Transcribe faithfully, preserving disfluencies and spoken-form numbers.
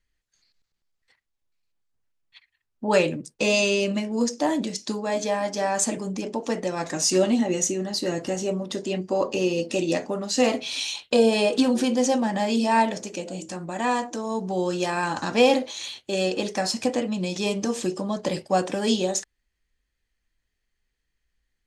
Bueno, eh, me gusta, yo estuve allá ya hace algún tiempo pues de vacaciones, había sido una ciudad que hacía mucho tiempo eh, quería conocer eh, y un fin de semana dije, ah, los tiquetes están baratos, voy a, a ver. Eh, el caso es que terminé yendo, fui como tres, cuatro días.